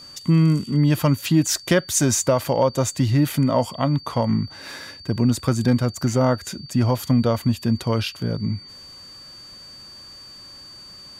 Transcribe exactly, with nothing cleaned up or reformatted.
mir von viel Skepsis da vor Ort, dass die Hilfen auch ankommen. Der Bundespräsident hat es gesagt, die Hoffnung darf nicht enttäuscht werden.